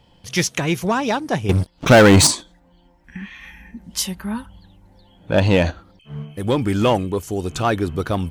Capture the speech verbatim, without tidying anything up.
just gave way under him. Clarice. Chigra? They're here. It won't be long before the tigers become